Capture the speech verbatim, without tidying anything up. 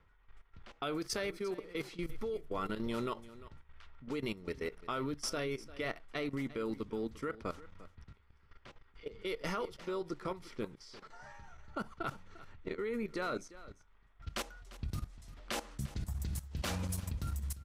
I would say if you're if you've bought one and you're not winning with it, I would say get a rebuildable dripper. It, it helps build the confidence. It really does.